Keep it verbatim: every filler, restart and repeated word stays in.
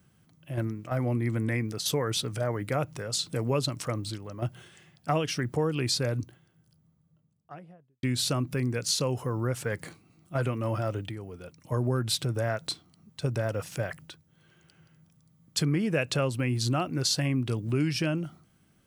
and I won't even name the source of how he got this. It wasn't from Zulema. Alex reportedly said, I had to do something that's so horrific, I don't know how to deal with it, or words to that to that effect. To me, that tells me he's not in the same delusion